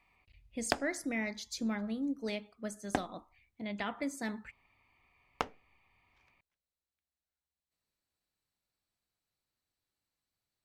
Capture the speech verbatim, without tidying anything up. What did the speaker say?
His first marriage to Marlene Glick was dissolved. An adopted son